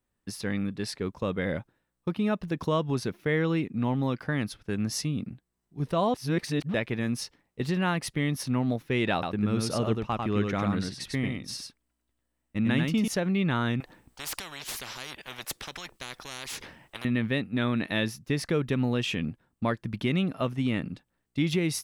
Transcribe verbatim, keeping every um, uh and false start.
during the disco club era. Hooking up at the club was a fairly normal occurrence within the scene. With all of its decadence, it did not experience the normal fade-out that most other popular genres experience. In nineteen seventy-nine, disco reached the height of its public backlash, and an event known as Disco Demolition marked the beginning of the end. D Js